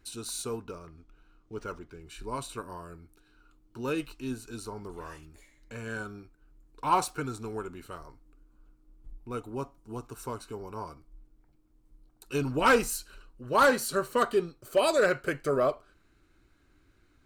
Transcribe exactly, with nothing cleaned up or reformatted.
just so done with everything. She lost her arm. Blake is, is on the run. And Ozpin is nowhere to be found. Like, what what the fuck's going on? And Weiss, Weiss, her fucking father had picked her up.